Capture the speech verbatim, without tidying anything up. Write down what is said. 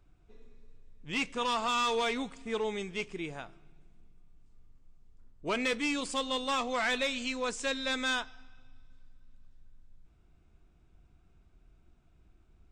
ذكرها ويكثر من ذكرها. والنبي صلى الله عليه وسلم